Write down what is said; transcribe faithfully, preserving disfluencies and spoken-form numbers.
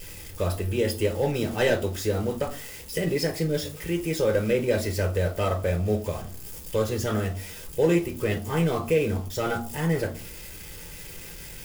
viestiä omia ajatuksiaan, mutta sen lisäksi myös kritisoida mediasisältöjä tarpeen mukaan. Toisin sanoen, poliitikkojen ainoa keino saada äänensä